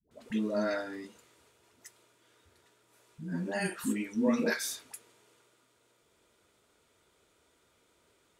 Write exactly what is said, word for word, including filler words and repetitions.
delay. And now if we run this,